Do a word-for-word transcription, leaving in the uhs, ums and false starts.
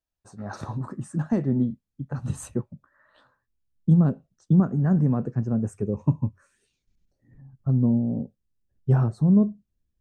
ですね、あの僕、イスラエルにいたんですよ。今、今、なんで今って感じなんですけど、あの、いや、その